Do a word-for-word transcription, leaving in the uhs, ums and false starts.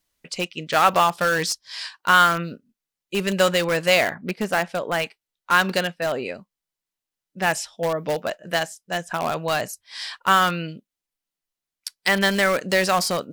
taking job offers, um, even though they were there, because I felt like I'm going to fail you. That's horrible, but that's, that's how I was. Um, and then there, there's also